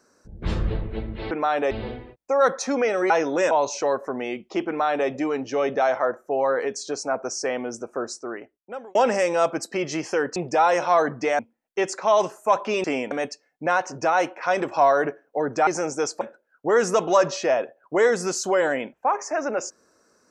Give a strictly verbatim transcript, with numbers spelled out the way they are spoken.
Keep in mind, I, there are two main reasons I Limb falls short for me. Keep in mind, I do enjoy Die Hard four. It's just not the same as the first three. Number one hang up, it's P G thirteen. Die Hard, damn. It's called fucking damn it, not Die Kind of Hard or Die Reasons This. Where's the bloodshed? Where's the swearing? Fox has an